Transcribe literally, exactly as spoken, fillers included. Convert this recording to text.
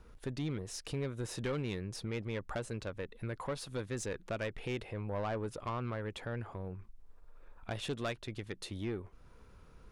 Phaedimus, king of the Sidonians, made me a present of it in the course of a visit that I paid him while I was on my return home. I should like to give it to you."